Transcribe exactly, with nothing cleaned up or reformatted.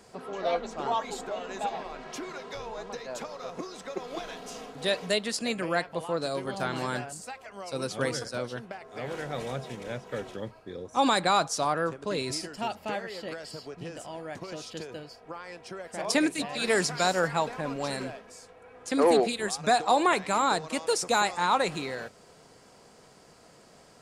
Before the restart is on. Two to go at Daytona. Who's going to win it? They just need to wreck before the overtime line, so this race is over. I wonder how watching NASCAR drunk feels. Oh my God, Sauter, please. The top five or six need to all wreck, so it's just those. Timothy Peters better help him win. Timothy Peters bet. Oh my God, get this guy out of here.